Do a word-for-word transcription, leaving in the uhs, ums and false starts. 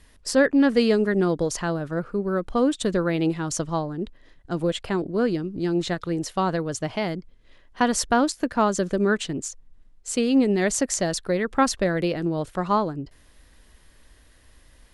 Certain of the younger nobles, however, who were opposed to the reigning House of Holland, of which Count William, young Jacqueline's father, was the head, had espoused the cause of the merchants, seeing in their success greater prosperity and wealth for Holland.